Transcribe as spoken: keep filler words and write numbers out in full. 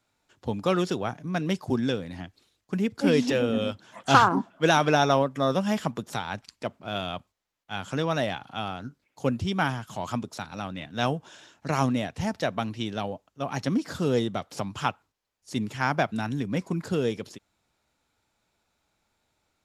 ผมก็รู้สึกว่ามันไม่คุ้นเลยนะฮะคุณทิพย์เคยเจอ เวลาเวลาเราเราต้องให้คำปรึกษากับเอ่ออ่าเขาเรียกว่าอะไรอ่ะอ่าคนที่มาขอคำปรึกษาเราเนี่ยแล้วเราเนี่ยแทบจะบางทีเราเราอาจจะไม่เคยแบบสัมผัสสินค้าแบบนั้นหรือไม่คุ้นเคยกับ